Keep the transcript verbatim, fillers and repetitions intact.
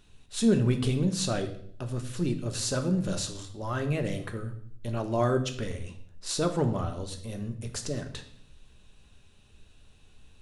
Soon we came in sight of a fleet of seven vessels lying at anchor in a large bay, several miles in extent.